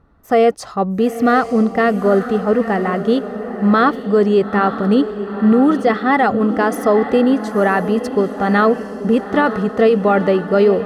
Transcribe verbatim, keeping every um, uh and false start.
सय छब्बिसमा उनका गल्तीहरूका लागि माफ गरिए तापनि नुरजहाँ र उनका सौतेनी छोराबिचको तनाउ भित्रभित्रै बढ्दै गयो।